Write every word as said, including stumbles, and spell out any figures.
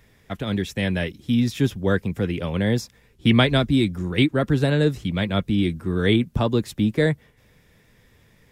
have to understand that he's just working for the owners. He might not be a great representative. He might not be a great public speaker.